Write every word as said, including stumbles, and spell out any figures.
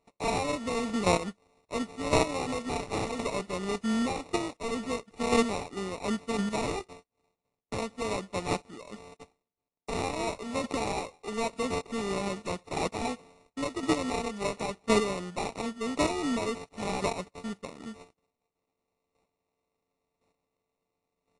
all of those men until one of my eyes opened with nothing urgent pulling at me, and for that, that's what I'd come up with. Uh, look at what this career has looked like. I look at the amount of work I've put in, but I think I am most proud of two things.